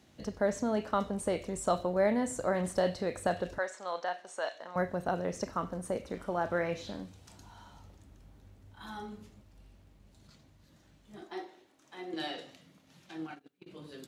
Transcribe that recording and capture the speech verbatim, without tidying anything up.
To personally compensate through self-awareness, or instead to accept a personal deficit and work with others to compensate through collaboration? Um, you know, I, I'm the I'm one of the people who's